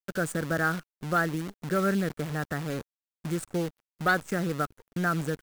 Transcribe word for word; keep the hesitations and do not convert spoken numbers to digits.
کا سربراہ والی گورنر کہلاتا ہے، جس کو بادشاہ وقت نامزد